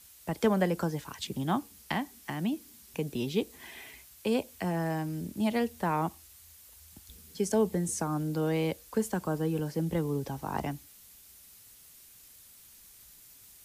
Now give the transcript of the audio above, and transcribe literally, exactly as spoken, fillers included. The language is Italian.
partiamo dalle cose facili, no? Eh, Amy? Che dici? E ehm, in realtà ci stavo pensando e questa cosa io l'ho sempre voluta fare.